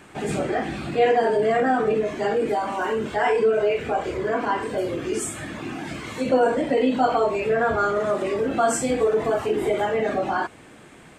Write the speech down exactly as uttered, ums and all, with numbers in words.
சொன்னேன். எனக்கு அது வேணாம் அப்படின்றதுக்காக இதை வாங்கிட்டா. இதோட ரேட் பார்த்தீங்கன்னா ஃபார்ட்டி ஃபைவ் ருபீஸ். இப்போ வந்து பெரிய பாப்பாவுக்கு என்னென்ன வாங்கணும் அப்படிங்கிறது ஃபர்ஸ்ட் டே கொண்டு பார்த்தீங்க எல்லாமே நம்ம பார்த்து